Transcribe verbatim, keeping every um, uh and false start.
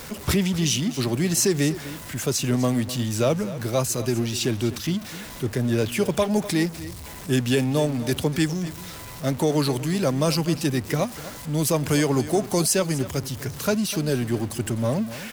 privilégie aujourd'hui le C V, plus facilement utilisable grâce à des logiciels de tri de candidatures par mots-clés. Eh bien non, détrompez-vous. Encore aujourd'hui, la majorité des cas, nos employeurs locaux conservent une pratique traditionnelle du recrutement